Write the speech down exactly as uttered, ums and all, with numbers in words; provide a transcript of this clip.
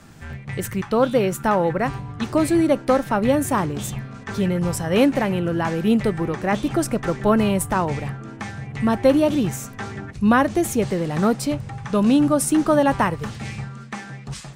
escritor de esta obra, y con su director Fabián Sales, quienes nos adentran en los laberintos burocráticos que propone esta obra. Materia Gris, martes siete de la noche, domingo cinco de la tarde.